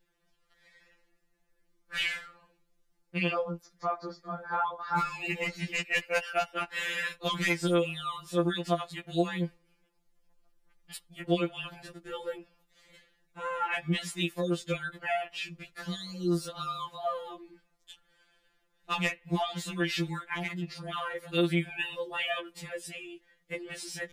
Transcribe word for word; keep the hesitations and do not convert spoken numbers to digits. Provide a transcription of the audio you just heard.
Okay, so, so real talk to your boy. Your boy walked into the building. Uh, I missed the first dark match because of, um... Okay, long story short, I had to drive, for those of you who know the layout of Tennessee and Mississippi.